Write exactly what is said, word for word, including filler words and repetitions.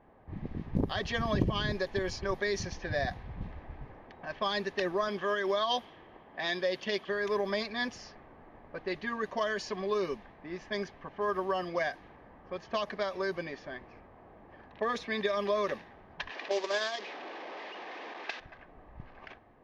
I generally find that there's no basis to that. I find that they run very well and they take very little maintenance, but they do require some lube. These things prefer to run wet. So let's talk about lubing these things. First, we need to unload them. Pull the mag.